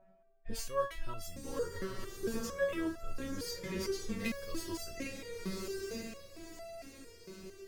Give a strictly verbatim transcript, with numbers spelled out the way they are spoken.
Historic Housing Board visits many old buildings in this scenic coastal city.